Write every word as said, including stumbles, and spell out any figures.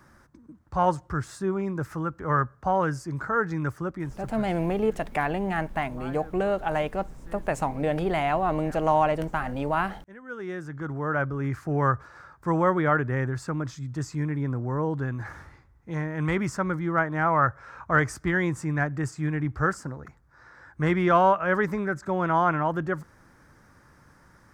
Paul's pursuing the Philippians, or Paul is encouraging the Philippians. แล้วทำไมมึงไม่รีบจัดการเรื่องงานแต่งหรือยกเลิกอะไรก็ตั้งแต่สองเดือนที่แล้วอ่ะมึงจะรออะไรจนป่านนี้วะ And it really is a good word, I believe, for for where we are today. There's so much disunity in the world, and and maybe some of you right now are are experiencing that disunity personally. Maybe all everything that's going on and all the different